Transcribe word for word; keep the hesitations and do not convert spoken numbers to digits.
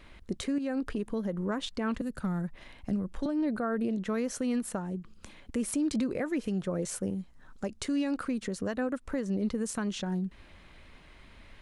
The two young people had rushed down to the car and were pulling their guardian joyously inside. They seemed to do everything joyously, like two young creatures let out of prison into the sunshine.